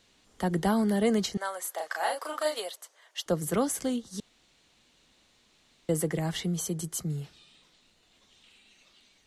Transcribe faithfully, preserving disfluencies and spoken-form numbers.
Тогда у норы начиналась такая круговерть, что взрослые ели с разыгравшимися детьми.